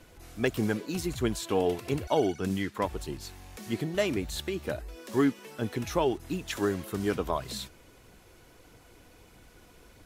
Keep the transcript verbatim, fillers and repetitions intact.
making them easy to install in old and new properties. You can name each speaker, group and control each room from your device.